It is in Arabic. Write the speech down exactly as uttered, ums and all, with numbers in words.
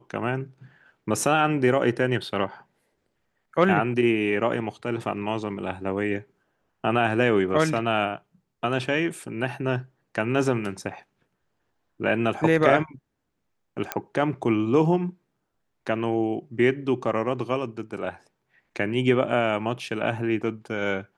كمان. بس انا عندي رأي تاني بصراحة. قول لي. عندي رأي مختلف عن معظم الأهلاوية. انا اهلاوي، قول بس لي. انا انا شايف ان احنا كان لازم ننسحب، لان ليه الحكام بقى؟ الحكام كلهم كانوا بيدوا قرارات غلط ضد الاهلي. كان يجي بقى ماتش الاهلي ضد